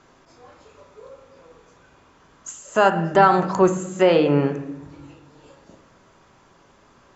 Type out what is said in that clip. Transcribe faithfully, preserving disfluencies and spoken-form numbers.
саддам хусейн